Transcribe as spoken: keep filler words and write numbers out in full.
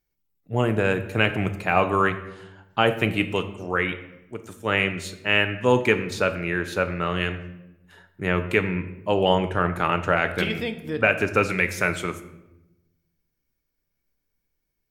wanting to connect him with Calgary. I think he'd look great with the Flames, and they'll give him seven years, seven million. You know, give him a long-term contract. Do you think that that just doesn't make sense for the